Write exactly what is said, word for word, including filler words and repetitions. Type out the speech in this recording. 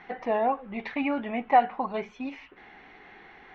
Du trio de metal progressif